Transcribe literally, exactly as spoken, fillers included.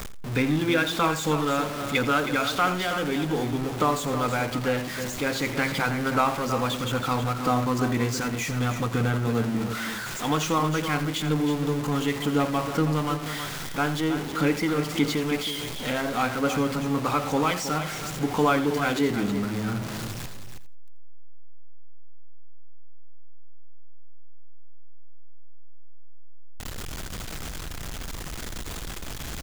belirli bir yaştan sonra ya da yaştan ziyade belli bir olgunluktan sonra belki de gerçekten kendine daha fazla baş başa kalmak, daha fazla bireysel düşünme yapmak önemli olabiliyor. Ama şu anda kendi içinde bulunduğum konjektürden baktığım zaman bence kaliteli vakit geçirmek eğer arkadaş ortamında daha kolaysa bu kolaylığı tercih ediyorum ben ya.